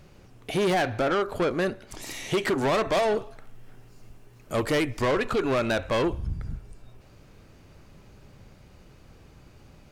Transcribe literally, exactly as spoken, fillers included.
He had better equipment. He could run a boat. Okay, Brody couldn't run that boat.